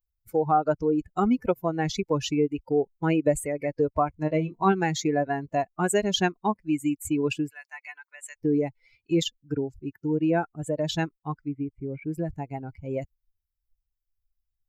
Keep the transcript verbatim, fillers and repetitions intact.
Hallgatóit, a mikrofonnál Sipos Ildikó, mai beszélgető partnereim Almási Levente, az er es em akvizíciós üzletágának vezetője, és Gróf Viktória, az er es em akvizíciós üzletágának helyett